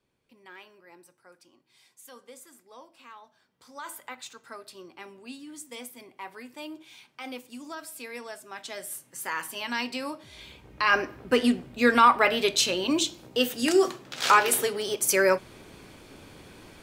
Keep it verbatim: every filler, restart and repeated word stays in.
nine grams of protein. So this is low cal plus extra protein, and we use this in everything. And if you love cereal as much as Sassy and I do, um, but you, you're not ready to change, if you, obviously we eat cereal